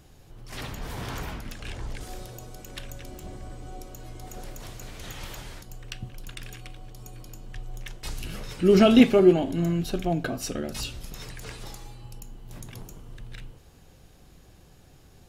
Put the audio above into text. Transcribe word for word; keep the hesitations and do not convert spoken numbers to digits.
Lucian lì proprio no, non serve a un cazzo, ragazzi.